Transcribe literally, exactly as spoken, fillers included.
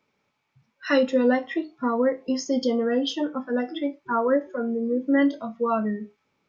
Hydroelectric power is the generation of electric power from the movement of water.